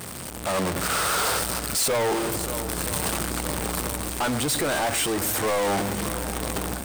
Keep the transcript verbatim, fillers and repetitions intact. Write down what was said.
Um, so I'm just going to actually throw